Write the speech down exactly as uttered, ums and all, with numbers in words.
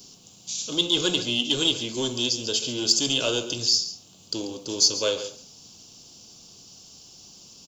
I mean, even if we even if we go in this industry, we'll still need other things to to survive.